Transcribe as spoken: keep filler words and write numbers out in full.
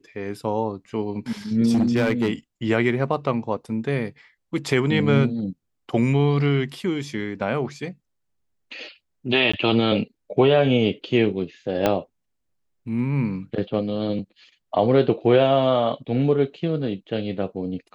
대해서 좀 음, 진지하게 이야기를 해봤던 것 같은데, 혹시 재우님은 음. 동물을 키우시나요, 혹시? 네, 저는 고양이 키우고 있어요. 음, 네, 저는 아무래도 고양, 동물을 키우는 입장이다 보니까